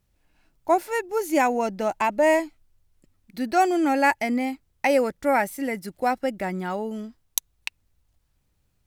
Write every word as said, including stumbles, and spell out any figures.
Kofi Buzia wɔ dɔ abe dudɔnunɔla ene eye wòtrɔ asi le dukɔa ƒe ganyawo ŋu.